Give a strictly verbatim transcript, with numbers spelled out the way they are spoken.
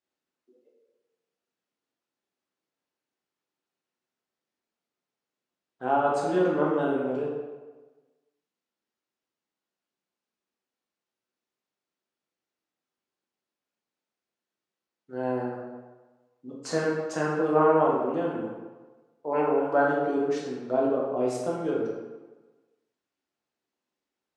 Ha, hatırlıyorum lan ben onları. He. Bu Tem Temple Run vardı biliyor musun? Onu, onu ben hep görmüştüm. Galiba Ice'da mı gördüm?